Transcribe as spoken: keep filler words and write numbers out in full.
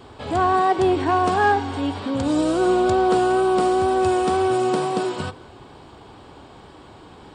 Di hatiku